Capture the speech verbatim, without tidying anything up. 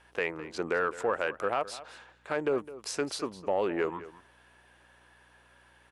things in their forehead, perhaps kind of sense of volume.